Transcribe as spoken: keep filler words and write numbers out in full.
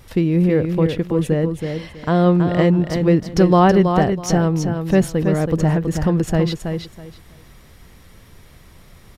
for you here for at four Triple Z, Z. Um, um, and, and we're delighted, delighted that, um, that um, firstly we're able to have this conversation. conversation.